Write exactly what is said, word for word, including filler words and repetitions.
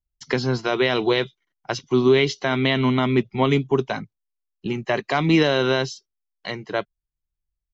que s'esdevé al web es produeix també en un àmbit molt important: l'intercanvi de dades entre